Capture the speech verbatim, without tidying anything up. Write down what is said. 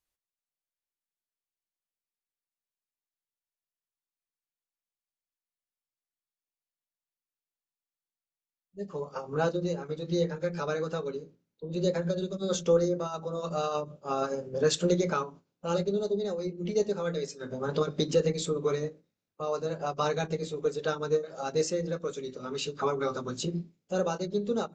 দেখো, আমরা যদি আমি যদি এখানকার খাবারের কথা বলি, তুমি যদি এখানকার যদি কোনো স্টোরে বা কোনো রেস্টুরেন্টে গিয়ে খাও, তাহলে কিন্তু না তুমি না ওই রুটি জাতীয় খাবারটা বেশি পাবে। মানে তোমার পিৎজা থেকে শুরু করে বা ওদের বার্গার থেকে শুরু করে, যেটা আমাদের আহ, দেশে যেটা প্রচলিত, আমি সেই খাবারগুলোর কথা বলছি। তার বাদে কিন্তু না